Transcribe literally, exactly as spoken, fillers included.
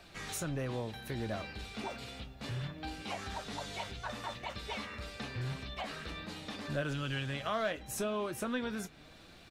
Someday we'll figure it out. That doesn't really do anything. Alright, so something with this